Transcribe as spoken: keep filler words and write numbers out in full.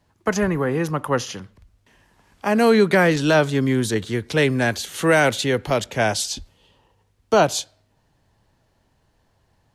But anyway, here's my question. I know you guys love your music. You claim that throughout your podcast. But